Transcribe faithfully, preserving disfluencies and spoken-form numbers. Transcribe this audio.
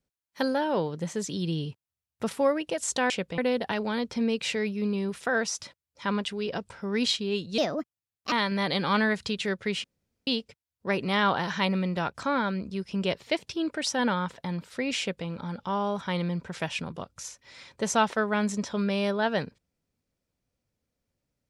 Hello, this is Edie. Before we get started, I wanted to make sure you knew first how much we appreciate you, and that in honor of Teacher Appreciation Week, right now at Heinemann dot com, you can get fifteen percent off and free shipping on all Heinemann professional books. This offer runs until May eleventh.